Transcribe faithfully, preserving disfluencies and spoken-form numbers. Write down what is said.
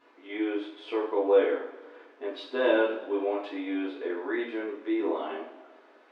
use circle layer. Instead, we want to use a region V line